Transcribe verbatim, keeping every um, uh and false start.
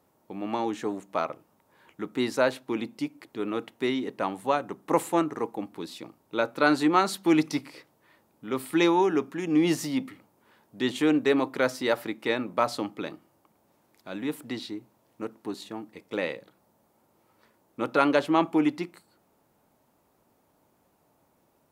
au moment où je vous parle. Le paysage politique de notre pays est en voie de profonde recomposition. La transhumance politique, le fléau le plus nuisible des jeunes démocraties africaines, bat son plein. À l'U F D G, notre position est claire. Notre engagement politique